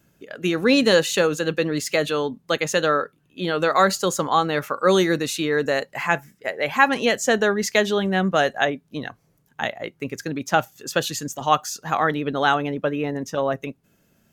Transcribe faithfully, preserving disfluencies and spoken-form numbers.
the arena shows that have been rescheduled, like I said, are, you know, there are still some on there for earlier this year that have, they haven't yet said they're rescheduling them, but I, you know, I, I think it's going to be tough, especially since the Hawks aren't even allowing anybody in until I think